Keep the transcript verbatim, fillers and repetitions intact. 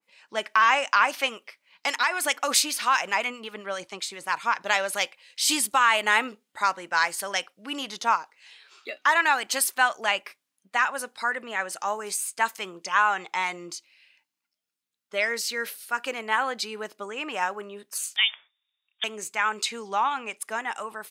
Like, I, I think, and I was like, oh, she's hot. And I didn't even really think she was that hot. But I was like, she's bi and I'm probably bi. So, like, we need to talk. Yeah. I don't know. It just felt like that was a part of me I was always stuffing down. And there's your fucking analogy with bulimia. When you stuff things down too long, it's going to over